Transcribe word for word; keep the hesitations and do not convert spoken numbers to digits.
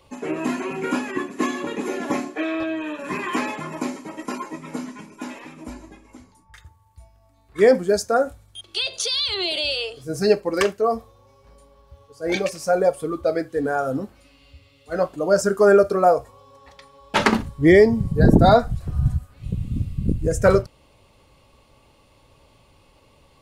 Bien, pues ya está. ¡Qué chévere! Les enseño por dentro. Pues ahí no se sale absolutamente nada, ¿no? Bueno, lo voy a hacer con el otro lado. Bien, ya está. Ya está el otro.